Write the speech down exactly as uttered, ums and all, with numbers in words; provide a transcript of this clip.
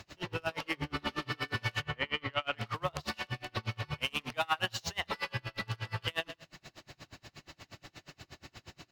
like you. Ain't got a crust, ain't got a cent. Can